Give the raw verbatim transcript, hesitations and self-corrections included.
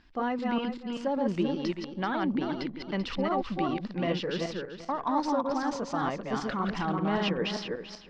five beep, seven beep, nine beep, and twelve beep measures are also classified as compound measures.